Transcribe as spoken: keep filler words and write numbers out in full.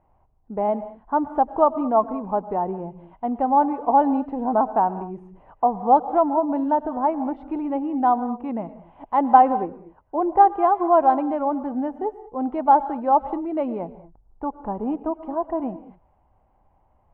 बहन, हम सबको अपनी नौकरी बहुत प्यारी है and come on, we all need to run our families. और वर्क फ्रॉम होम मिलना तो भाई मुश्किल ही नहीं, नामुमकिन है। एंड बाय द वे, उनका क्या हुआ रनिंग देयर ओन बिजनेसेस? उनके पास तो ये ऑप्शन भी नहीं है। तो करें तो क्या करें?